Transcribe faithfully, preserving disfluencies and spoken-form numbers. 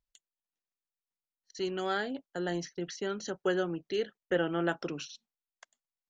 Si no hay, la inscripción se puede omitir, pero no la cruz.